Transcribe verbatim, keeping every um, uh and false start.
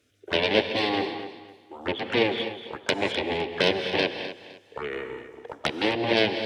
Nosotros estamos en el cáncer, eh, pandemia.